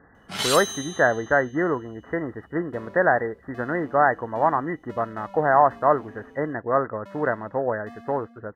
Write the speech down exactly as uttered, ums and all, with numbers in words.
Kui ostsid ise või said jõulukingiks senisest vingema teleri, siis on õige aeg oma vana müüki panna kohe aasta alguses, enne kui algavad suuremad hooajalised soodustused.